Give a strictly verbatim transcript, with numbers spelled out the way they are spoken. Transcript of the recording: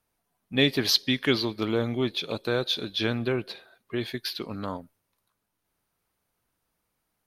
Native speakers of the language attach a gendered prefix to a noun.